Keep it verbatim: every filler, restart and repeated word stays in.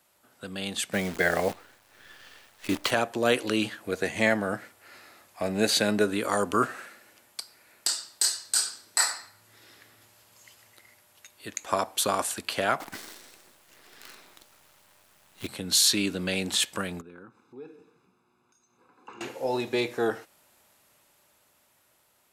the mainspring barrel. If you tap lightly with a hammer on this end of the arbor, it pops off the cap. You can see the mainspring there. With the Olybaker